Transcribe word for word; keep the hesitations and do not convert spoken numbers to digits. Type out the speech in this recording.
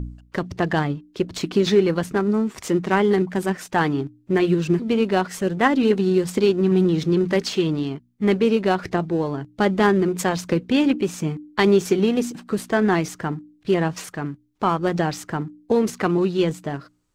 Каптагай. Кипчаки жили в основном в центральном Казахстане, на южных берегах Сырдарьи в ее среднем и нижнем течении, на берегах Тобола. По данным царской переписи, они селились в Кустанайском, Перовском, Павлодарском, Омском уездах.